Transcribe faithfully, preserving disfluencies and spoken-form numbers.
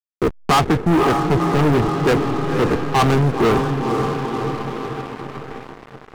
Prophecy or Christian was just for the common good.